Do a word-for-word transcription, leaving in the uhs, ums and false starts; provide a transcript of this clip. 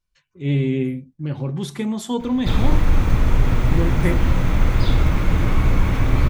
Eh, mejor busquemos otro mejor. Lo- te-